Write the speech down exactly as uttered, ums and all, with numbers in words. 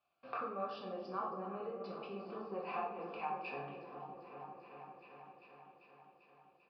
Promotion is not limited to pieces that have been captured.